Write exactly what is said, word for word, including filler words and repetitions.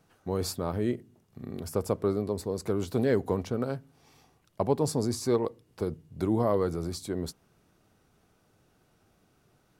moje snahy stať sa prezidentom Slovenskej, že to nie je ukončené. A potom som zistil, to je druhá vec, a zistujeme